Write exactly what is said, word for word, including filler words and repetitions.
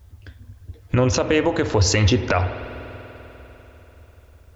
Non sapevo che fosse in città.